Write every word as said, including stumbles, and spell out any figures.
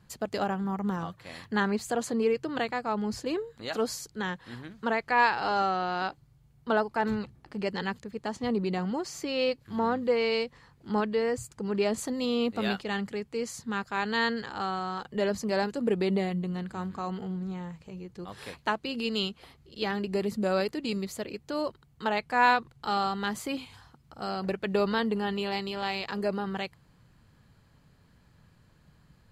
seperti orang normal. Okay. Nah, Miftar sendiri itu mereka kaum muslim, yeah. terus nah mm-hmm. mereka uh, melakukan kegiatan aktivitasnya di bidang musik, mm-hmm. mode, mode, kemudian seni, pemikiran yeah. kritis, makanan, uh, dalam segala itu berbeda dengan kaum-kaum umumnya kayak gitu. Okay. Tapi gini, yang di garis bawah itu di Miftar itu mereka uh, masih uh, berpedoman dengan nilai-nilai agama mereka.